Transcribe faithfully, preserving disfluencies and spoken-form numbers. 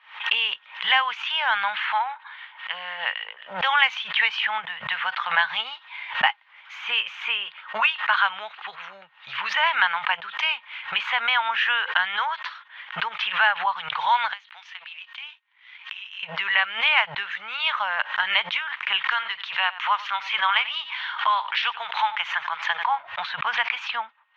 Et là aussi, un enfant, euh, dans la situation de, de votre mari, bah, c'est, c'est, oui, par amour pour vous, il vous aime, à n'en pas douter, mais ça met en jeu un autre dont il va avoir une grande responsabilité et, et de l'amener à devenir euh, un adulte, quelqu'un de qui va pouvoir se lancer dans la vie. Or, je comprends qu'à cinquante-cinq ans, on se pose la question.